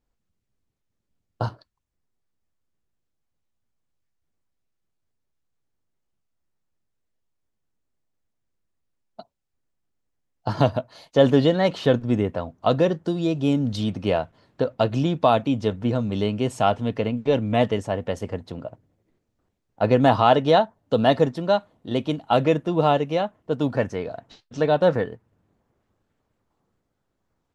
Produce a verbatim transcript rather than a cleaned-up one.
あ、चल तुझे ना एक शर्त भी देता हूँ, अगर तू ये गेम जीत गया तो अगली पार्टी जब भी हम मिलेंगे साथ में करेंगे और मैं तेरे सारे पैसे खर्चूंगा। अगर मैं हार गया तो मैं खर्चूंगा, लेकिन अगर तू हार गया तो तू खर्चेगा। शर्त लगाता है फिर।